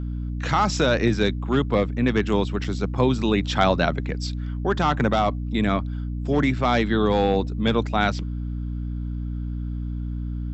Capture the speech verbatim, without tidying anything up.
CASA is a group of individuals which are supposedly child advocates. We're talking about, you know, forty-five-year-old middle-class